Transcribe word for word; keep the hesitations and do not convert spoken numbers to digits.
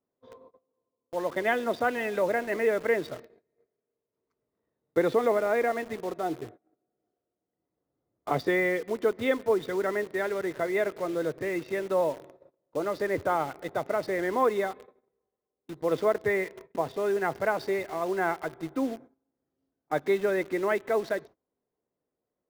Por lo general no salen en los grandes medios de prensa, pero son los verdaderamente importantes. Hace mucho tiempo, y seguramente Álvaro y Javier cuando lo esté diciendo conocen esta, esta frase de memoria, y por suerte pasó de una frase a una actitud, aquello de que no hay causa